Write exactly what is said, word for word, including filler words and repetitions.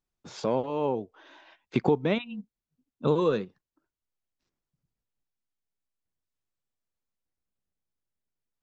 Sol. Ficou bem? Oi.